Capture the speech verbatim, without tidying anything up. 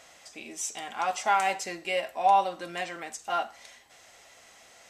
piece, and I'll try to get all of the measurements up